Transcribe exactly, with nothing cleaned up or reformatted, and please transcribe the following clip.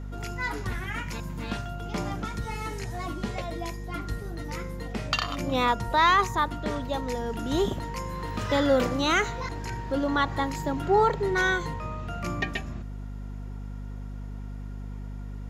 Ternyata satu jam lebih telurnya belum matang sempurna.